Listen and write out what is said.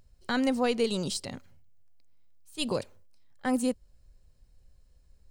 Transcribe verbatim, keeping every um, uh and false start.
Am nevoie de liniște. Sigur, anxietatea